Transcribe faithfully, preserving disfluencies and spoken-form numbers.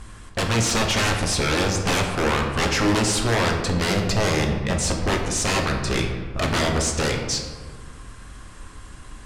Every such officer is therefore virtually sworn to maintain and support the sovereignty of all the states.